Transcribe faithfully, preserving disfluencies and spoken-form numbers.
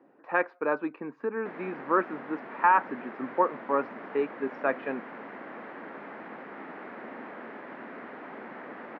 text, but as we consider these verses, this passage, it's important for us to take this section